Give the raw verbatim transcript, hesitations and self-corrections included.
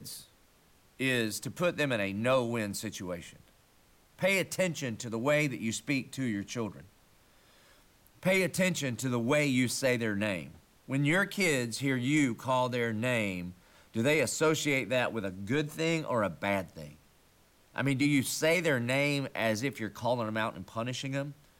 is to put them in a no-win situation. Pay attention to the way that you speak to your children. Pay attention to the way you say their name. When your kids hear you call their name, do they associate that with a good thing or a bad thing? I mean, do you say their name as if you're calling them out and punishing them?